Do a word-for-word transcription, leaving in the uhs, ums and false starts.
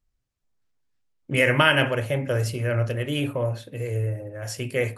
Mi hermana, por ejemplo, decidió no tener hijos, eh, así que es